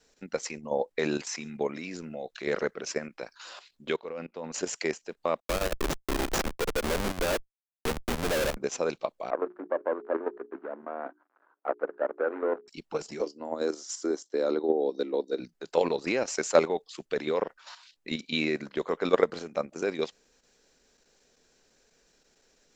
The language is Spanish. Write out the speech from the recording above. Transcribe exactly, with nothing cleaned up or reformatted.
sino el simbolismo que representa. Yo creo entonces que este Papa es la humildad, la grandeza del papado. El papado es algo que te llama a acercarte a Dios, y pues Dios no es este algo de lo del, de todos los días, es algo superior, y, y yo creo que los representantes de Dios